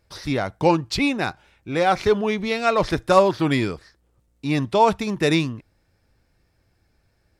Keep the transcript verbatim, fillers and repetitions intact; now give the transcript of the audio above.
Rusia, con China, le hace muy bien a los Estados Unidos. Y en todo este interín,